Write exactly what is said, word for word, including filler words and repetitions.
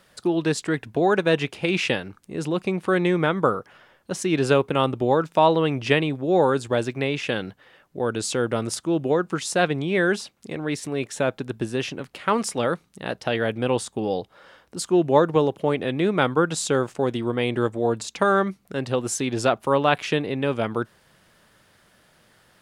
School District Board of Education is looking for a new member. A seat is open on the board following Jenny Ward's resignation. Ward has served on the school board for seven years and recently accepted the position of counselor at Telluride Middle School. The school board will appoint a new member to serve for the remainder of Ward's term until the seat is up for election in November.